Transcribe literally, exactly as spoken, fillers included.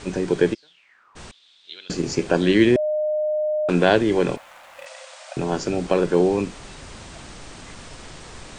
hipotética. Y bueno, si, si están libres, andar y bueno, nos hacemos un par de preguntas.